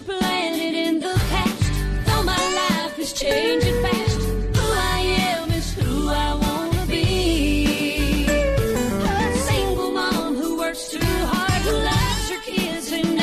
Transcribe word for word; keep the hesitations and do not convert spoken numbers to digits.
Planted in the past, though my life is changing fast. Who I am is who I wanna be. A single mom who works too hard, who loves her kids and